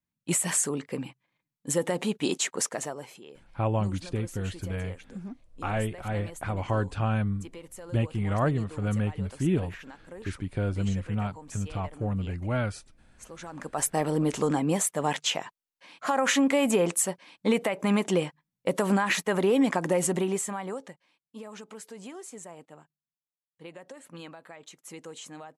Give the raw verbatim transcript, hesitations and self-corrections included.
и сосульками. «Затопи печку», — сказала фея. How Long Beach State Fair is today. I, I have a hard time making an argument for them making the field, just because, I mean, if you're not in the top four in the Big West. Служанка поставила метлу на место, ворча. «Хорошенькое дельце — летать на метле. Это в наше-то время, когда изобрели самолеты. Я уже простудилась из-за этого. Приготовь мне бокальчик цветочного